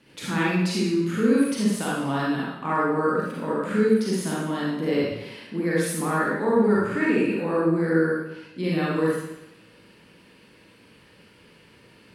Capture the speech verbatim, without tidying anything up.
trying to prove to someone our worth or prove to someone that we're smart or we're pretty or we're, you know, we're